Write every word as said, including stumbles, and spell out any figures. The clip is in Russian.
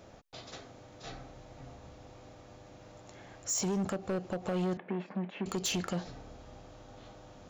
свинка пеппа поет песню чика чика